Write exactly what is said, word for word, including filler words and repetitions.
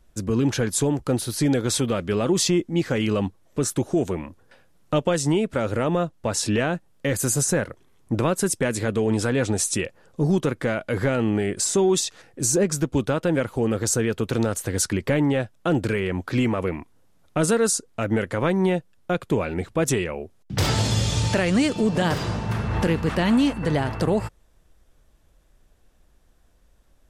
з былым чальцом Конституцыйнага суда Беларусі Михаилом Пастуховым. А пазней праграма «Пасля СССР». дваццаць пяць гадоў незалежнасці. Гутарка Ганны Соусь з экс-дэпутатам Вярхоўнага Савету трынаццатага склікання Андрэем Клімавым. А зараз абмеркаванне актуальных падзеяў. Трайны удар. Тры пытанні для трох